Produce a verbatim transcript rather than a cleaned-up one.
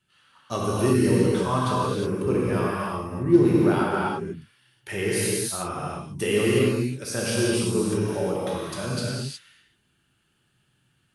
of the video and the content that we were putting out on a really rapid pace, uh, daily, essentially, with some really good quality content.